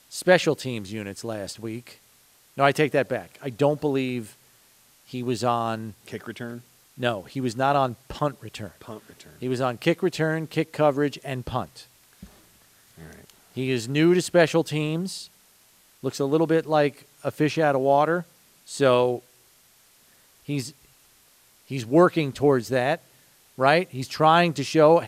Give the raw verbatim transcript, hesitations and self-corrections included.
special teams units last week. No, I take that back. I don't believe he was on kick return. No, he was not on punt return. Punt return. He was on kick return, kick coverage, and punt. All right. He is new to special teams. Looks a little bit like a fish out of water. So he's he's working towards that, right? He's trying to show,